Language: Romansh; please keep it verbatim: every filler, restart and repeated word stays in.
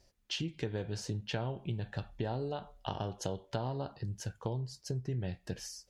Tgi che veva sintgau ina capiala ha alzau tala enzacons centimeters.